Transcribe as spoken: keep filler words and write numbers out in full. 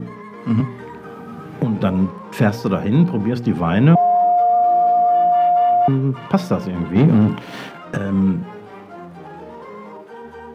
Mhm. Und dann fährst du dahin, probierst die Weine, passt das irgendwie. Und ähm,